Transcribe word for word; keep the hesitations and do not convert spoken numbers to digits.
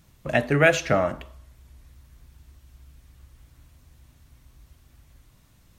At the restaurant.